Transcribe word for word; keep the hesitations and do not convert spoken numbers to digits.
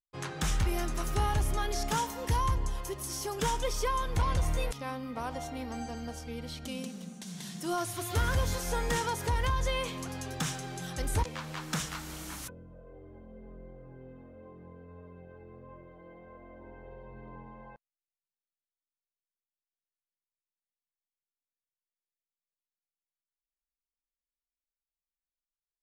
Wie einfach war, dass man nicht kaufen kann. Fühlt sich unglaublich an, weil es nie an, weil es niemand anders wie dich gibt. Du hast was Magisches an dir, was keiner sieht. Ein Zeichen.